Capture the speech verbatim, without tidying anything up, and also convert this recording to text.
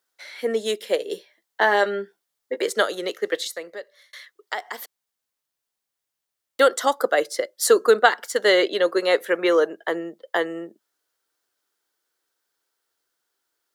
in the U K, um, maybe it's not a uniquely British thing, but I, I think we don't talk about it. So going back to the, you know, going out for a meal and and and